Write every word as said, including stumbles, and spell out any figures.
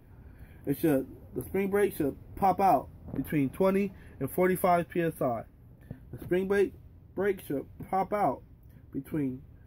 It should, the spring brake should pop out between twenty and forty-five P S I. The spring brake brake should pop out between